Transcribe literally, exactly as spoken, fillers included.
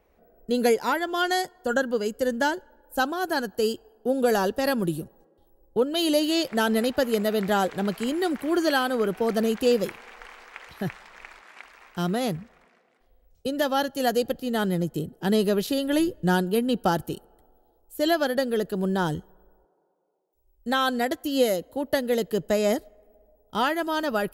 நீங்கள் ஆழமான தொடர்பு வைத்திருந்தால் சமாதானத்தை உங்களால் பெற முடியும். உண்மையிலேயே நான் நினைப்பது என்னவென்றால், நமக்கு இன்னும் கூடுதலான ஒரு போதனை தேவை. ஆமென். இந்த வாரத்தில் அதை பற்றி நான் நினைத்தேன். அநேக விஷயங்களை நான் எண்ணி பார்த்தேன். சில வருடங்களுக்கு முன்னால் நான் நடத்திய கூட்டங்களுக்கு பெயர் ஆழமான வாழ்க்கை